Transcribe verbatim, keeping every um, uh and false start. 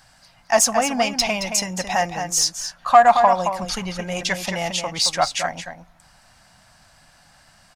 As a way to maintain its independence, Carter Hawley completed a major financial restructuring.